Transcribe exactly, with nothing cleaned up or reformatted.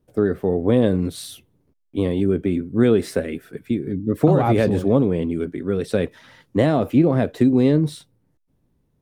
three or four wins, you know, you would be really safe. If you before, oh, if you had just one win, you would be really safe. Now, if you don't have two wins,